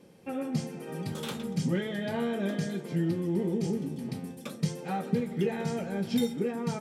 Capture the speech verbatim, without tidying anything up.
Way attitude. I pick it out, I shook it out.